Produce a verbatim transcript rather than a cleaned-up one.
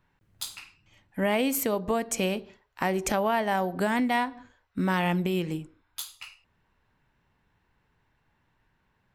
Rais Obote alitawala Uganda mara mbili.